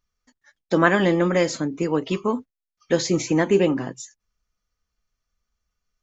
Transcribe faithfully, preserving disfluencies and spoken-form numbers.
Tomaron el nombre de su antiguo equipo, los Cincinnati Bengals.